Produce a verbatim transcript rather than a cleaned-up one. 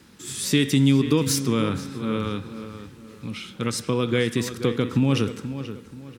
Все эти неудобства, э, располагайтесь кто как может.